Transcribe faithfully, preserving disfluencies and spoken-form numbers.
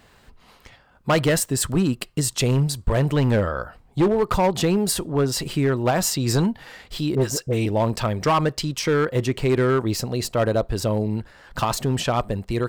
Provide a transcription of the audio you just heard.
My guest this week is James Brendlinger. You will recall James was here last season. He is a longtime drama teacher, educator, recently started up his own costume shop and theater